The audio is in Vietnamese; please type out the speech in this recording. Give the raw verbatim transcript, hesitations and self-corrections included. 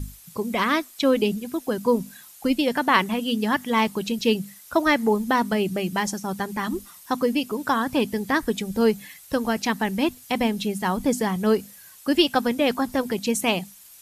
cũng đã trôi đến những phút cuối cùng. Quý vị và các bạn hãy ghi nhớ hotline của chương trình không hai bốn ba bảy bảy ba sáu sáu tám tám, hoặc quý vị cũng có thể tương tác với chúng tôi thông qua trang fanpage ép em chín sáu Thời sự Hà Nội. Quý vị có vấn đề quan tâm cần chia sẻ,